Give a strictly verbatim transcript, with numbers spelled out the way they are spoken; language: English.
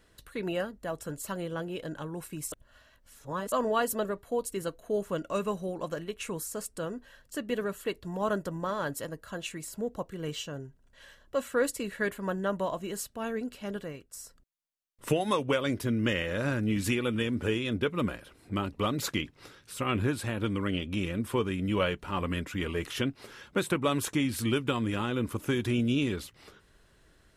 Premier Dalton Sangilangi and Alufi. John Wiseman reports there's a call for an overhaul of the electoral system to better reflect modern demands and the country's small population. But first he heard from a number of the aspiring candidates. Former Wellington Mayor, New Zealand M P and diplomat Mark Blumsky has thrown his hat in the ring again for the Niue parliamentary election. Mister Blumsky's lived on the island for thirteen years.